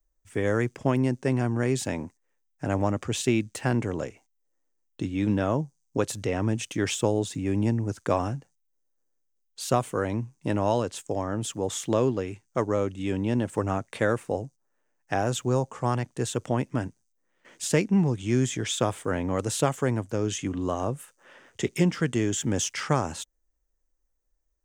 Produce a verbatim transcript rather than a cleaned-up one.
very poignant thing I'm raising, and I want to proceed tenderly. Do you know what's damaged your soul's union with God? Suffering, in all its forms, will slowly erode union if we're not careful, as will chronic disappointment. Satan will use your suffering or the suffering of those you love to introduce mistrust